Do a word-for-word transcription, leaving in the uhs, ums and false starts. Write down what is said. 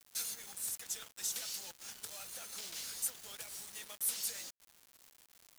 By uzyskać lepsze światło do ataku, co do rapu nie mam złudzeń.